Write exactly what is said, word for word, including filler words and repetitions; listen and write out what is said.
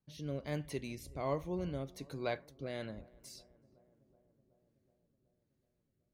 Dimensional entities powerful enough to collect planets.